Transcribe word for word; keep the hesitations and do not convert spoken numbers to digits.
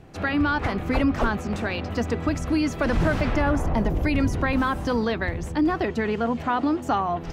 Spray Mop and Freedom Concentrate. Just a quick squeeze for the perfect dose, and the Freedom Spray Mop delivers. Another dirty little problem solved.